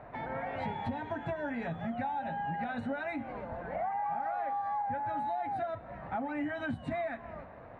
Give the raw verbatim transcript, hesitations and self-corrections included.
September thirtieth, you got it. You guys ready? All right, get those lights up. I want to hear this chant.